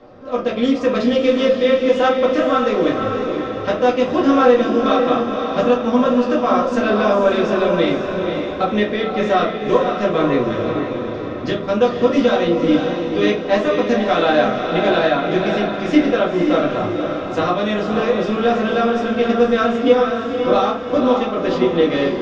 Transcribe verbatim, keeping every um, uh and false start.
और तकलीफ से बचने के लिए पेट के साथ पत्थर बांधे हुए थे। हत्ता कि खुद हमारे महबूब आका हजरत मोहम्मद मुस्तफ़ा सल्लल्लाहु अलैहि वसल्लम ने अपने पेट के साथ दो पत्थर बांधे हुए थे। जब खंदक खोदी जा रही थी तो एक ऐसा पत्थर निकाल आया निकल आया जो किसी किसी भी तरह टूटता न था। सहाबा ने रसूलुल्लाह सल्लल्लाहु अलैहि वसल्लम की खिदमत में अर्ज़ किया तो आप खुद मौके पर तशरीफ ले गए।